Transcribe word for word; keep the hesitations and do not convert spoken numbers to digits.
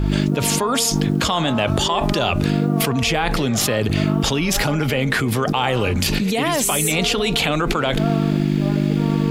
The first comment that popped up from Jacqueline said, please come to Vancouver Island. Yes. It is financially counterproductive.